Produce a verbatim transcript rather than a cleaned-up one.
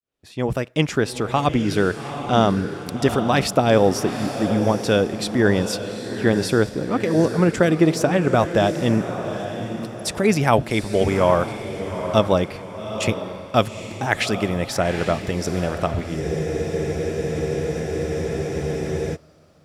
you know, with like interests or hobbies or um, different lifestyles that you, that you want to experience here on this earth. Be like, okay, well, I'm going to try to get excited about that. And it's crazy how capable we are of like cha- of actually getting excited about things that we never thought we could.